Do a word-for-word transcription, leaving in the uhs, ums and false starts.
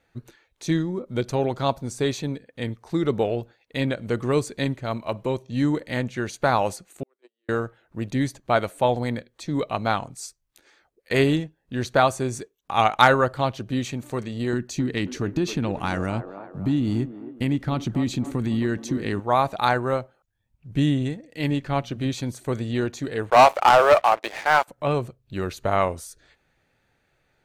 Two, the total compensation includable in the gross income of both you and your spouse for the year reduced by the following two amounts. A, your spouse's uh, I R A contribution for the year to a traditional I R A. B, any contribution for the year to a Roth I R A. B, any contributions for the year to a Roth I R A on behalf of your spouse.